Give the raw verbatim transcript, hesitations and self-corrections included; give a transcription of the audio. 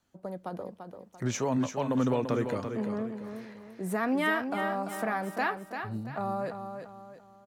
Úplně padl. Když on, on nominoval Tarika. Mm-hmm. Za mě, Za mě uh, Franta, uh, uh,